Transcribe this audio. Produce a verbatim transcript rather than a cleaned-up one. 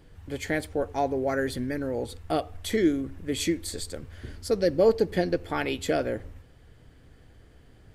to transport all the waters and minerals up to the chute system. So they both depend upon each other.